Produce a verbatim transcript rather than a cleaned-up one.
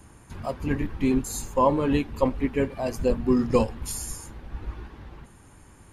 Athletic teams formerly competed as the Bulldogs.